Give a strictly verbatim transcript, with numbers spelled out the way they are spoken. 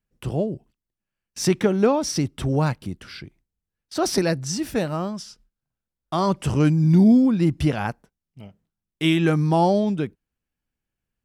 trop. C'est que là, c'est toi qui es touché. Ça, c'est la différence entre nous, les pirates, ouais. et le monde